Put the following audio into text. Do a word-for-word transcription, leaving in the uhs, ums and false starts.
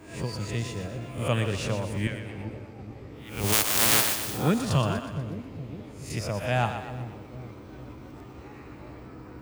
Shorts and t-shirt. We've only got to show off you. Winter time. See yourself out.